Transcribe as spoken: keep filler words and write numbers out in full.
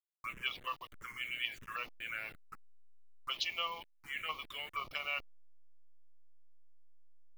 I just work with the communities directly in Africa. But you know, you know the goal of Pan African